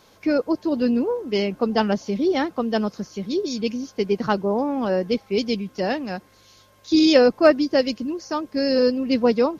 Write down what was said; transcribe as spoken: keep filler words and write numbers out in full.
que autour de nous, ben, comme dans la série, hein, comme dans notre série, il existe des dragons, euh, des fées, des lutins, euh, qui euh, cohabitent avec nous sans que nous les voyions,